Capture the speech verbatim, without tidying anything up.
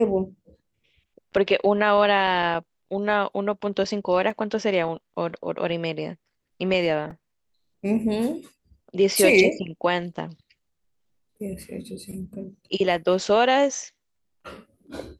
bu. Porque una hora, una, uno punto cinco horas, ¿cuánto sería? Un, hor- hor- hora y media. Y media, va. Ujú. Dieciocho y Sí, cincuenta. dieciocho cincuenta. Y las dos horas.